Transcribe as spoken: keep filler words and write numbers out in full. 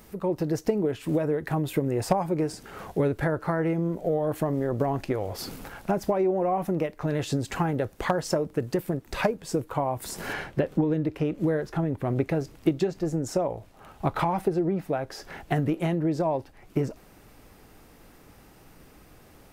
difficult to distinguish whether it comes from the esophagus or the pericardium or from your bronchioles. That's why you won't often get clinicians trying to parse out the different types of coughs that will indicate where it's coming from, because it just isn't so. A cough is a reflex, and the end result is